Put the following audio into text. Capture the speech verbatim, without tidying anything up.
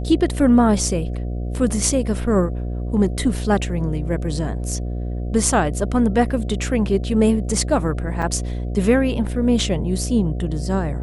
Keep it for my sake, for the sake of her whom it too flatteringly represents. Besides, upon the back of the trinket you may discover, perhaps, the very information you seem to desire.